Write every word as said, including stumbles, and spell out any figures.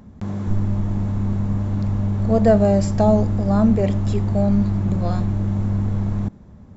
кодовое стал ламбер ticon два